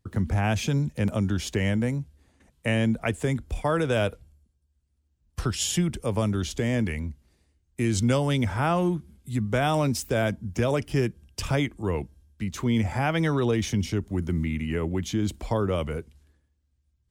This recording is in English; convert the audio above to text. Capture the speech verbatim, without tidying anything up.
for compassion and understanding. And I think part of that pursuit of understanding is knowing how you balance that delicate tightrope between having a relationship with the media, which is part of it,